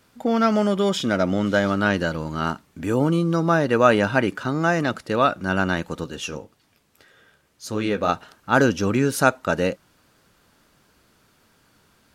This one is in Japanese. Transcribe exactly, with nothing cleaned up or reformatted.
高な者同士なら問題はないだろうが、病人の前ではやはり考えなくてはならないことでしょう。そういえば、ある女流作家で、